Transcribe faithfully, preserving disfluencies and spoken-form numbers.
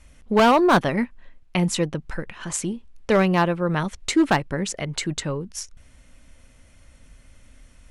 "Well, mother," answered the pert hussy, throwing out of her mouth two vipers and two toads.